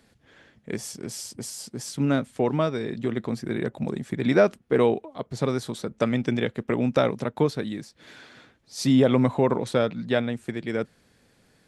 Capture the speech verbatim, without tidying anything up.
Es, es, es, es una forma de, yo le consideraría como de infidelidad, pero a pesar de eso, o sea, también tendría que preguntar otra cosa y es si a lo mejor, o sea, ya en la infidelidad